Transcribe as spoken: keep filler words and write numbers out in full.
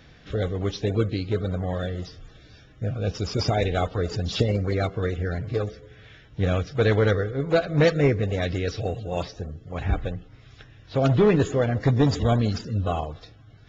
forever, which they would be given the mores. You know, that's a society that operates in shame. We operate here on guilt. You know, it's, but whatever. That may, may have been the idea. It's all lost in what happened. So I'm doing this story, and I'm convinced Rummy's involved.